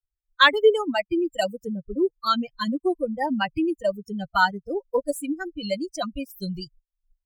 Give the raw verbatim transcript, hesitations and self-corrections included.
అడవిలో మట్టిని త్రవ్వుతున్నప్పుడు ఆమె అనుకోకుండా మట్టిని త్రవ్వుతున్న పారతో ఒక సింహం పిల్లని చంపేస్తుంది.